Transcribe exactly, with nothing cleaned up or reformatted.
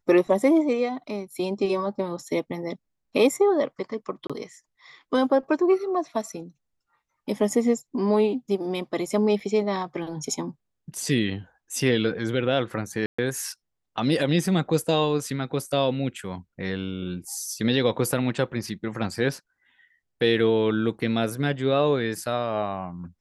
Pero el francés sería el siguiente idioma que me gustaría aprender. ¿Ese o de repente el portugués? Bueno, para el portugués es más fácil. El francés es muy, di- me parece muy difícil la pronunciación. Sí, sí, el- es verdad, el francés, a mí, a mí sí me ha costado, sí me ha costado mucho, el, sí me llegó a costar mucho al principio el francés, pero lo que más me ha ayudado es a,